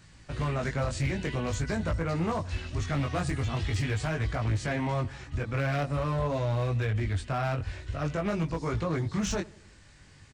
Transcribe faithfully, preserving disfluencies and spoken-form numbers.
con la década siguiente, con los setenta, pero no buscando clásicos, aunque sí les hay, de Carly Simon, de Breath o de Big Star, alternando un poco de todo, incluso